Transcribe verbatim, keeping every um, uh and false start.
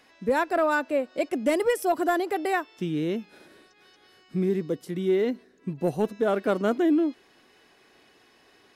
ब्याह करवा के एक दिन भी सुख दा नहीं कड्डिया। धीए मेरी बछड़ीए बहुत प्यार करना तैनू।